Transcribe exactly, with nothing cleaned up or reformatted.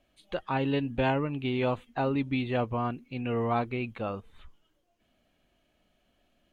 The island barangay of Ali Bijaban in Oragay Gulf.